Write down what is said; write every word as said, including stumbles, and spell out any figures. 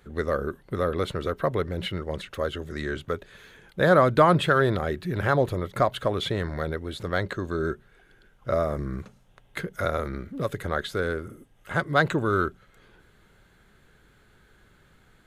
with our with our listeners. I probably mentioned it once or twice over the years, but they had a Don Cherry night in Hamilton at Copps Coliseum when it was the Vancouver, um, um, not the Canucks, the ha- Vancouver